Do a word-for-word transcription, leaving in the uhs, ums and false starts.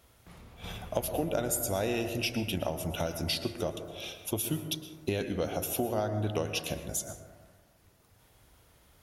Aufgrund eines zweijährigen Studienaufenthalts in Stuttgart verfügt er über hervorragende Deutschkenntnisse.